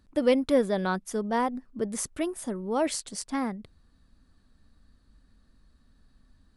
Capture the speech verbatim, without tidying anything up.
The winters are not so bad, but the springs are worse to stand.